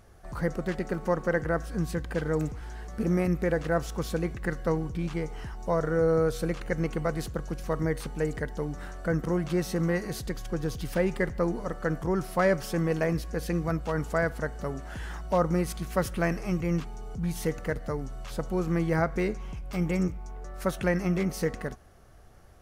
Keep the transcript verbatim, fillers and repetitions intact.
Hypothetical for paragraphs insert कर रहा हूँ। फिर मैं इन पैराग्राफ्स को सेलेक्ट करता हूँ, ठीक है, और सेलेक्ट करने के बाद इस पर कुछ फॉर्मेट्स अप्लाई करता हूँ। कंट्रोल जे से मैं इस टेक्स्ट को जस्टिफाई करता हूँ और कंट्रोल फाइव से मैं line spacing one point five रखता हूँ और मैं इसकी फर्स्ट लाइन एंडेंट भी सेट करता हूँ। सपोज़ मैं यहाँ पे एंडेंट फर्स्ट लाइन एंडेंट सेट करता हूँ।